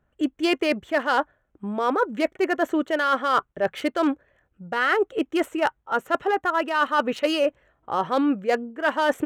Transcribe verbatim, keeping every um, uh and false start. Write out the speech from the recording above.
इत्येतेभ्यः मम व्यक्तिगतसूचनाः रक्षितुं ब्याङ्क् इत्यस्य असफलतायाः विषये अहं व्यग्रः अस्मि।